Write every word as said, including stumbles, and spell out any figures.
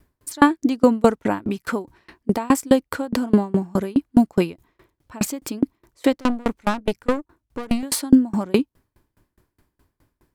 स्रा दिगम्बरफ्रा बिखौ दास लक्ष्य धर्म महरै मुंख'यो, फारसेथिं श्वेताम्बरफ्रा बिखौ पर्युषण महरै